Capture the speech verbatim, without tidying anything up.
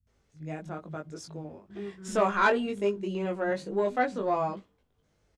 You got to talk about the school. Mm-hmm. So how do you think the universe, well, first of all,